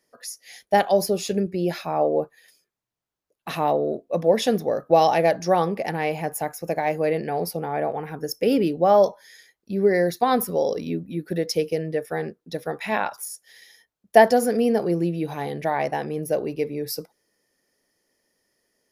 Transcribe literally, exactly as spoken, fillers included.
works. That also shouldn't be how how abortions work. Well, I got drunk and I had sex with a guy who I didn't know, so now I don't want to have this baby. Well, you were irresponsible. You you could have taken different different paths. That doesn't mean that we leave you high and dry. That means that we give you support.